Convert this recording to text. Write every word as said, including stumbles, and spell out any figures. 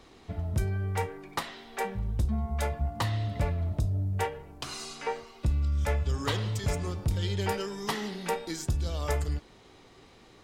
The rent is not paid and the room is dark.